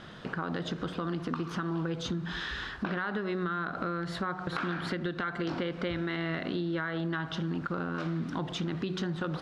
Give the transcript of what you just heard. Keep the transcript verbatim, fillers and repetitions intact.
Kao da će poslovnice biti samo u većim gradovima. Svakako smo se dotakli i te teme i ja i načelnik općine Pičan, s obzirom